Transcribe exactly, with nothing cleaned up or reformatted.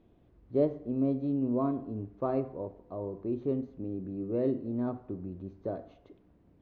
just imagine one in five of our patients may be well enough to be discharged